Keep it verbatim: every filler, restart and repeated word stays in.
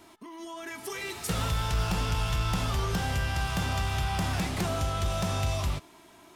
What if we don't